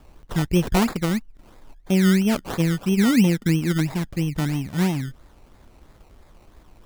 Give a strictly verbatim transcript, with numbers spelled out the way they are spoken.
happy as possible. In the upstairs we know Mercury even happier than I am.